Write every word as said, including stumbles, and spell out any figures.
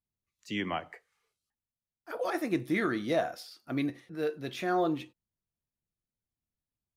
To you, Mike. Well, I think in theory, yes. I mean, the, the challenge